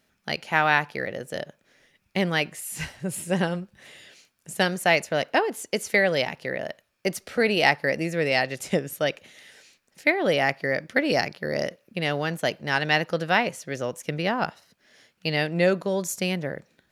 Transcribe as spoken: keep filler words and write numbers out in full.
Like, how accurate is it? And like some some sites were like, oh, it's it's fairly accurate. It's pretty accurate. These were the adjectives, like fairly accurate, pretty accurate. You know, one's like, not a medical device. Results can be off. You know, no gold standard.